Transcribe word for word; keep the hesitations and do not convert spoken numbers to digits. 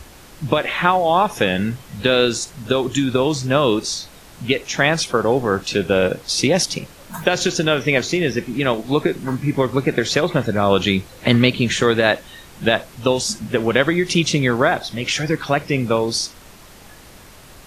but how often does do those notes get transferred over to the C S team? That's just another thing I've seen is if you know look at when people look at their sales methodology and making sure that that those that whatever you're teaching your reps, make sure they're collecting those